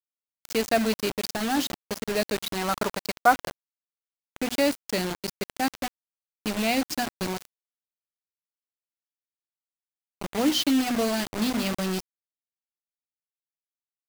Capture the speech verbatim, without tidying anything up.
Все события и персонажи, сосредоточенные вокруг этих фактов, включая сцену и спектакля, являются вымыслом. Больше не было ни неба, ни